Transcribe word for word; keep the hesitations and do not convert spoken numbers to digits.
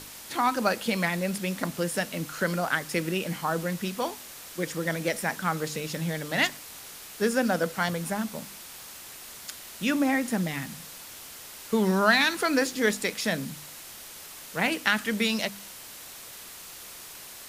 talk about Caymanians being complicit in criminal activity and harboring people, which we're going to get to that conversation here in a minute. This is another prime example. You married a man who ran from this jurisdiction, right? After being a